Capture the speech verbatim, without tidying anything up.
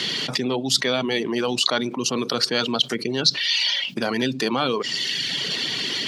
haciendo búsqueda me, me he ido a buscar incluso en otras ciudades más pequeñas, y también el tema